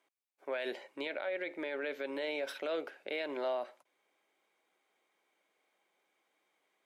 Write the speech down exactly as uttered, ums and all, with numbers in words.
Well, níor éirigh mé roimh inné a chlog éan lá.